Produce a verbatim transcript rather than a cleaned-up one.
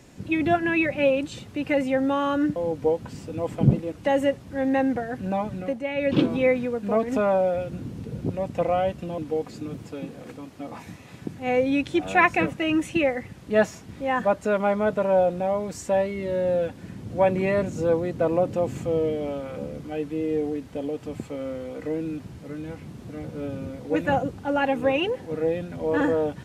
You don't know your age because your mom... No books, no family. Doesn't remember no, no, the day or the no, year you were born? Not, uh, not right, no books, not, uh, I don't know. Uh, you keep track uh, so, of things here? Yes, yeah. But uh, my mother uh, now say uh, one year uh, with a lot of, uh, maybe with a lot of uh, rain, rainer, uh, with a, a lot of rain? Rain or... Uh. Uh,